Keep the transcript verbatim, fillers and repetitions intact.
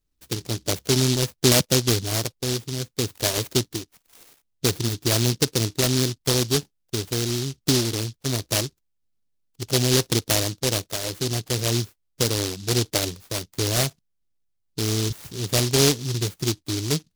encontraste unas platas de mar, pues unas pescadas que tú, definitivamente, por ejemplo, a mí el pollo, que es el tiburón como tal, y cómo lo preparan por acá, es una cosa ahí, pero brutal, o sea, queda, es, es algo indescriptible,